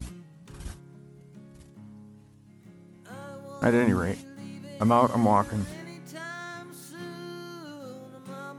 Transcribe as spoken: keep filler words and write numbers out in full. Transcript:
At any rate, I'm out, I'm walking.